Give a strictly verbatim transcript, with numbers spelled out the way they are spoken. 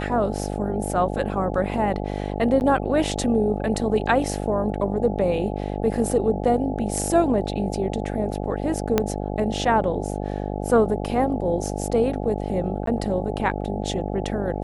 house for himself at Harbour Head, and did not wish to move until the ice formed over the bay, because it would then be so much easier to transport his goods and chattels. So the Campbells stayed with him until the captain should return.